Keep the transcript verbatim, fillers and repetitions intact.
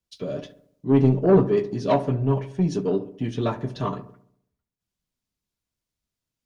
Expert. Reading all of it is often not feasible due to lack of time.